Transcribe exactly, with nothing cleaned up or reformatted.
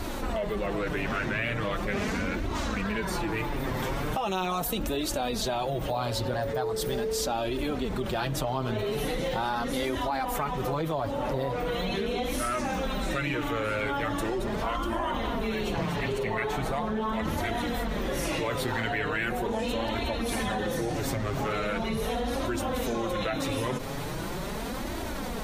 Oh, good luck with it, mate, man. Like uh, twenty minutes, do you think? Oh, no, I think these days uh, all players have got to have balanced minutes, so he'll get good game time and um, yeah, he'll play up front with Levi. Yeah. Um, plenty of uh, young tools in the park tomorrow. Interesting matches up, like in terms of blokes who are going to be around for a long time in the competition. I would have thought with some of uh, Brisbane forwards and backs as well.